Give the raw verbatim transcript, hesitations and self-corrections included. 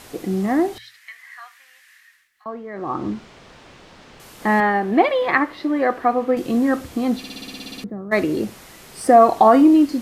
Get nourished and healthy all year long. Uh, many actually are probably in your pantry already. So all you need to